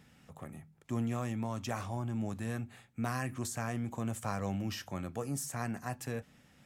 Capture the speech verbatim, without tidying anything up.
کنیم. دنیای ما، جهان مدرن مرگ رو سعی میکنه فراموش کنه با این صنعت